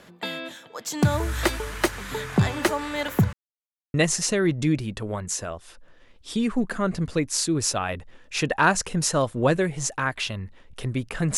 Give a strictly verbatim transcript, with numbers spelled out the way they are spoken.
What you know? I ain't come here to f- Necessary duty to oneself. He who contemplates suicide should ask himself whether his action can be considered